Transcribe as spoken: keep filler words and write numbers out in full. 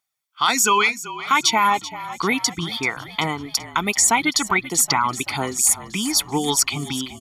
Hi, Zoe. Hi, Chad. Great to be here, and I'm excited to break this down because these rules can be